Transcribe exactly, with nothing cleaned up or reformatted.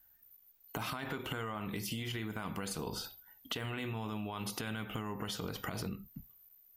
The hypopleuron is usually without bristles; generally more than one sternopleural bristle is present.